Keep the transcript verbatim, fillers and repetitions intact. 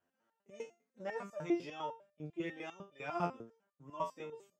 E nessa região em que ele é ampliado, nós temos